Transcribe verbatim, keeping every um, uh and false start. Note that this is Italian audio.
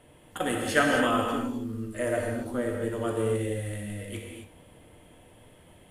Vabbè, diciamo, ma mm, era comunque bene o male